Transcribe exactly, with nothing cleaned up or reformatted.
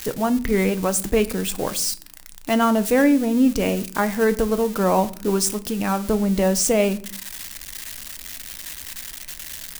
that one period was the baker's horse. And on a very rainy day I heard the little girl who was looking out of the window say,